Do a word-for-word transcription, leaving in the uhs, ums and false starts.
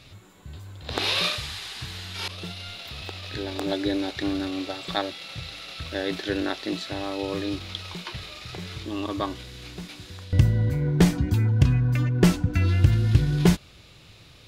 Lagyan natin ng bakal, kaya i-drill natin sa walling ng abang.